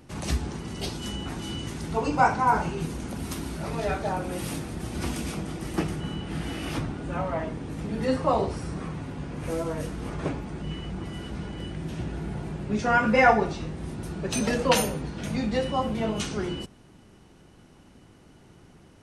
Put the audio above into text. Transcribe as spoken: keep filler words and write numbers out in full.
Cause we about tired of eating. I'm gonna y'all tired of me. It's alright. You this close. It's alright. We trying to bear with you. But you this close. You this close to get on the street.